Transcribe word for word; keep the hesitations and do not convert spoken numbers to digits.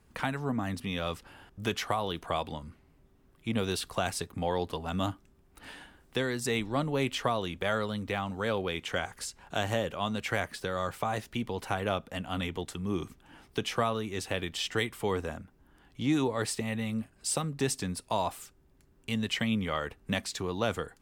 kind of reminds me of the trolley problem. You know, this classic moral dilemma? There is a runway trolley barreling down railway tracks. Ahead, on the tracks, there are five people tied up and unable to move. The trolley is headed straight for them. You are standing some distance off in the train yard next to a lever.